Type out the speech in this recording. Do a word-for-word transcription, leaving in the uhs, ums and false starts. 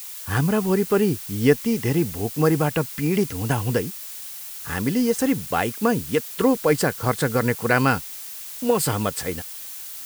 हाम्रा वरिपरि यति धेरै भोकमरीबाट पीडित हुँदाहुँदै हामीले यसरी बाइकमा यत्रो पैसा खर्च गर्ने कुरामा म सहमत छैन।